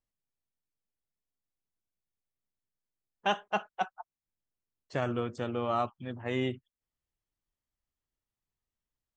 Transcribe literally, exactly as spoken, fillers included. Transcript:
चलो चलो आपने भाई।